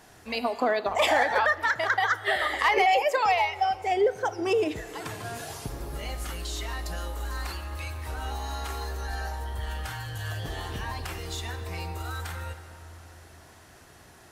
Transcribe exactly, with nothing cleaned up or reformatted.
Me whole choreograph, choreograph. And then he taught it. They look at me.